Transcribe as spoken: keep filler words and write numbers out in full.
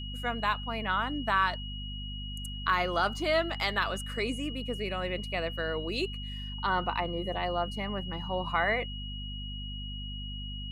from that point on that I loved him, and that was crazy because we'd only been together for a week. Um, but I knew that I loved him with my whole heart.